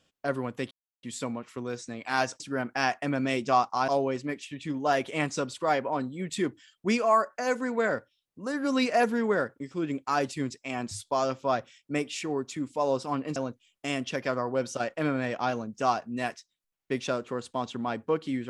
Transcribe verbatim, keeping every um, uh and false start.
everyone, thank you so much for listening. As Instagram at M M A dot I. Always make sure to like and subscribe on YouTube. We are everywhere. Literally everywhere, including iTunes and Spotify. Make sure to follow us on Instagram and check out our website, M M A island dot net. Big shout out to our sponsor, MyBookie, who's